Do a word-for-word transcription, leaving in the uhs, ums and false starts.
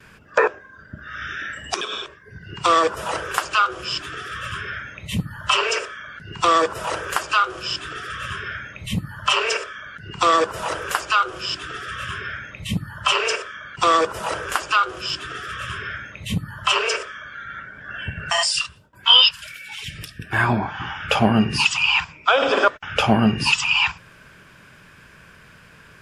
Ow. Torrents. Torrents.